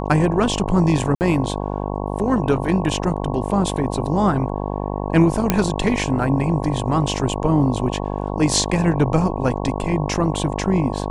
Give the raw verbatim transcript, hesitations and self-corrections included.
I had rushed upon these remains, formed of indestructible phosphates of lime, and without hesitation I named these monstrous bones which lay scattered about like decayed trunks of trees.